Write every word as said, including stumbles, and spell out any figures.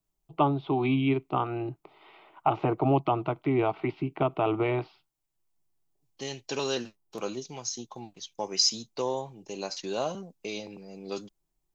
tan subir, tan hacer como tanta actividad física, tal vez. Dentro del naturalismo así como suavecito de la ciudad, en, en los